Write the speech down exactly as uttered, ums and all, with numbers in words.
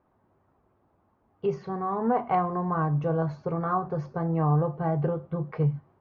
Il suo nome è un omaggio all'astronauta spagnolo Pedro Duque.